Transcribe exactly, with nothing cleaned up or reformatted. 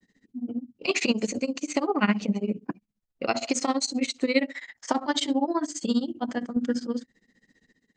Enfim, você tem que ser uma máquina. Eu acho que só não substituíram só continuam assim, contratando pessoas